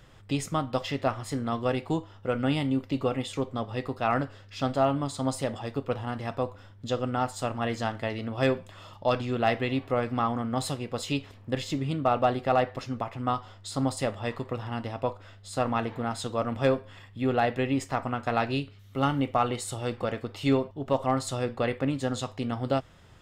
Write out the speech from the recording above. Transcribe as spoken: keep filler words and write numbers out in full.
त्यसमा दक्षता हासिल नगरेको र नयाँ नियुक्ति गर्ने स्रोत नभएको कारण सञ्चालनमा समस्या भएको प्रधानाध्यापक जगन्नाथ शर्माले जानकारी दिनुभयो। अडियो लाइब्रेरी प्रयोगमा आउन नसकेपछि दृष्टिविहीन बालबालिकालाई पठन पाठनमा समस्या भएको प्रधानाध्यापक शर्माले गुनासो गर्नुभयो। यो लाइब्रेरी स्थापनाका लागि प्लान नेपालले सहयोग गरेको थियो। उपकरण सहयोग गरे पनि जनशक्ति नहुँदा